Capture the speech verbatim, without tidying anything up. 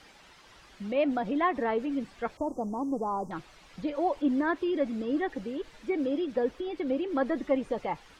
में महिला driving instructor कन्नै नराज आं जे ओह् इन्ना धीरज नेईं रखदी जे मेरी गलतियें च मेरी मदद करी सकै।